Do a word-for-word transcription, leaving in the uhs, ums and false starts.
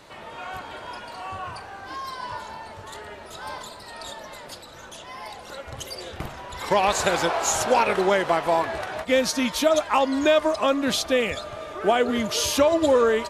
Cross has it swatted away by Wagner. Against each other, I'll never understand why we so worry